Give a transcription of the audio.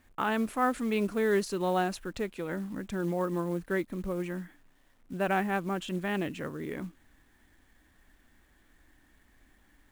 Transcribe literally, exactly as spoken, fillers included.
"I am far from being clear as to the last particular," returned Mortimer with great composure, "that I have much advantage over you."